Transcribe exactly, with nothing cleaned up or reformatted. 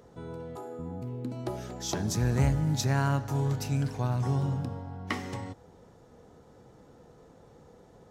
顺着脸颊不停滑落。